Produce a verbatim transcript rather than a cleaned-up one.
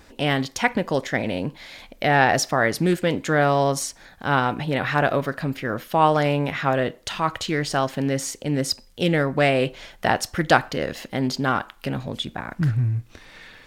and technical training uh, as far as movement drills, um, you know, how to overcome fear of falling, how to talk to yourself in this in this inner way that's productive and not going to hold you back. Mm-hmm.